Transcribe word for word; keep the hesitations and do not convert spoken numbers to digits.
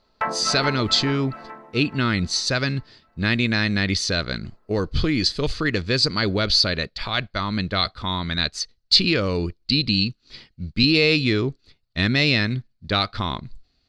seven oh two, eight nine seven, nine nine nine seven. Or please feel free to visit my website at todd bauman dot com, and that's T O D D B A U M A N dot com.